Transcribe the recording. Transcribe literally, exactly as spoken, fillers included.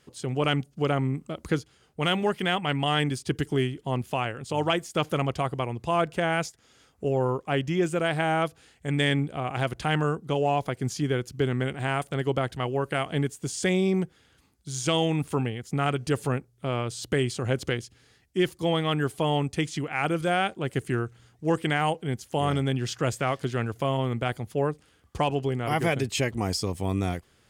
And what I'm, what I'm, because when I'm working out, my mind is typically on fire. And so I'll write stuff that I'm going to talk about on the podcast or ideas that I have. And then uh, I have a timer go off. I can see that it's been a minute and a half. Then I go back to my workout and it's the same zone for me. It's not a different uh, space or headspace. If going on your phone takes you out of that, like if you're working out and it's fun yeah. and then you're stressed out because you're on your phone and back and forth, probably not. I've had thing. to check myself on that.